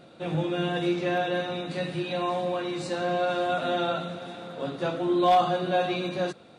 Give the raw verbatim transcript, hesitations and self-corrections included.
هما رجالا كثيرا ونساء واتقوا الله الذي تسألون